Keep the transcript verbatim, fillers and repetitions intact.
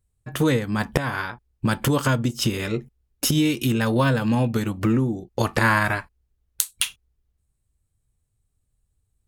twe matar matwaka abicel tye i lawala ma obedo blue otara.